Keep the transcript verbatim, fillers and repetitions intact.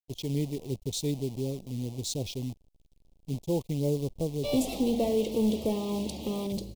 which immediately preceded the opening of the session, in talking over public... This can be buried underground and